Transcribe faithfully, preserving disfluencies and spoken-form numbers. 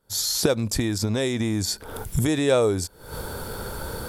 seventies and eighties videos.